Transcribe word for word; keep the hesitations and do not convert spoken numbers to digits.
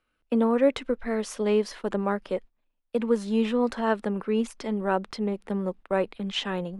In order to prepare slaves for the market, it was usual to have them greased and rubbed to make them look bright and shining.